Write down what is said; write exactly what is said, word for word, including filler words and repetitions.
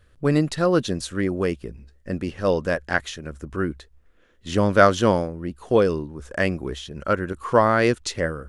When intelligence reawakened and beheld that action of the brute, Jean Valjean recoiled with anguish and uttered a cry of terror.